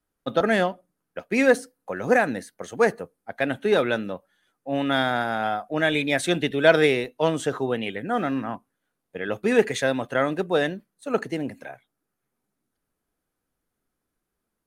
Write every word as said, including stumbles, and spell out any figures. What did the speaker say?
torneo, los pibes con los grandes, por supuesto. Acá no estoy hablando una, una alineación titular de once juveniles. No, no, no, no. Pero los pibes que ya demostraron que pueden son los que tienen que entrar.